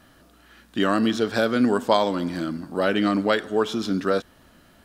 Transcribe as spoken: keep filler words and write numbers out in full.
The armies of heaven were following him, riding on white horses and dressed